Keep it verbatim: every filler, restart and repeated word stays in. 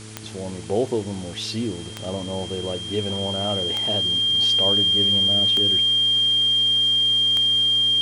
for me. Both of them were sealed. I don't know if they like given one out or they hadn't started giving them out yet or